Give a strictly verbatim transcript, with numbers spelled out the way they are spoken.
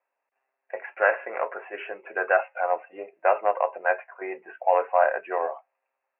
Expressing opposition to the death penalty does not automatically disqualify a juror.